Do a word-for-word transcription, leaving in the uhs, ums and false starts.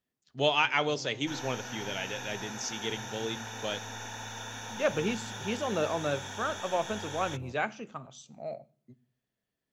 Well, I, I will say he was one of the few that I, did, I didn't see getting bullied, but yeah, but he's he's on the on the front of offensive linemen. He's actually kind of small.